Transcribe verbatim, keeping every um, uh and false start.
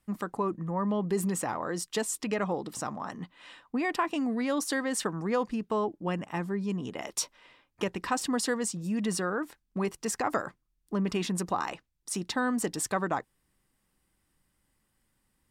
for, quote, normal business hours just to get a hold of someone. We are talking real service from real people whenever you need it. Get the customer service you deserve with Discover. Limitations apply. See terms at discover dot com.